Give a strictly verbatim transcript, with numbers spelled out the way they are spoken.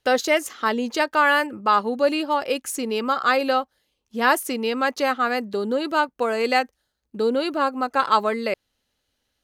तशेंच हालींच्या काळान बाहुबली हो एक सिनेमा आयलो ह्या सिनेमाचे हांवें दोनूय भाग पळयल्यात दोनूय भाग म्हाका आवडले.